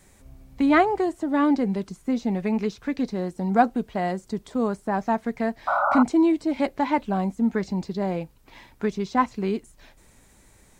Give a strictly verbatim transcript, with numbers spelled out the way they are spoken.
The anger surrounding the decision of English cricketers and rugby players to tour South Africa continue to hit the headlines in Britain today. British athletes